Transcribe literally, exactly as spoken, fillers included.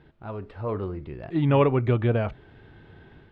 I would totally do that. You know what it would go good after?